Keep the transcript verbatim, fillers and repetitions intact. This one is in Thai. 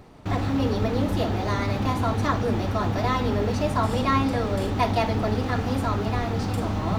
แต่ทำอย่างนี้มันยิ่งเสียเวลานะแกซ้อมฉากอื่นไปก่อนก็ได้นี่มันไม่ใช่ซ้อมไม่ได้เลยแต่แกเป็นคนที่ทำให้ซ้อมไม่ได้ไม่ใช่หรอ